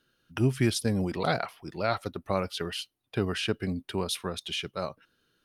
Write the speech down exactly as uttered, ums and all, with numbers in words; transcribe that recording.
goofiest thing, and we laugh. We laugh at the products they were, they were shipping to us for us to ship out.